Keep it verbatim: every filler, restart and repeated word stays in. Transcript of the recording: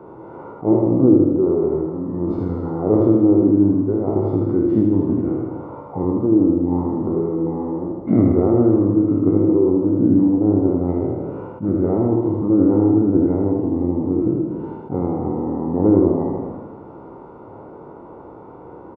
வந்து அரசு அரசுக்கு அச்சீவ் பண்ணிக்கிறாங்க. வந்து இந்த வேலை வந்துட்டு இருக்கிறது வந்துட்டு இவங்க தான் இருக்கிறதுனால இந்த கிராமத்துக்குள்ளே எல்லாமே இந்த கிராமத்துக்குள்ளே வந்துட்டு நுழைவிடலாம்.